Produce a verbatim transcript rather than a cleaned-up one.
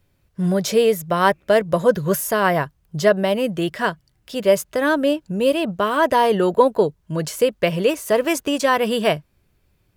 मुझे इस बात पर बहुत गुस्सा आया जब मैंने देखा कि रेस्तरां में मेरे बाद आए लोगों को मुझसे पहले सर्विस दी जा रही है।